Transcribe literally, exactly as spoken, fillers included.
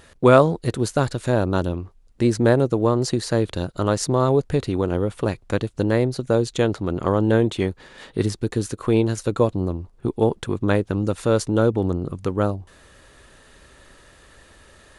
Well, it was that affair, madam. These men are the ones who saved her, and I smile with pity when I reflect that if the names of those gentlemen are unknown to you, it is because the Queen has forgotten them, who ought to have made them the first noblemen of the realm.